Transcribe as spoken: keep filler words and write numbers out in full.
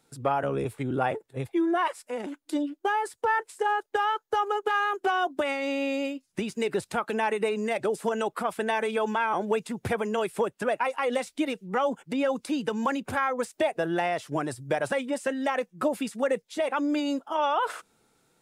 this bottle if you like. If you like it, last spots around the way. These niggas talking out of their neck. Go for no coughing out of your mouth. I'm way too paranoid for a threat. I, I, let's get it, bro. D O T, the money, power, respect. The last one is better. Say it's a lot of goofies with a check. I mean, uh.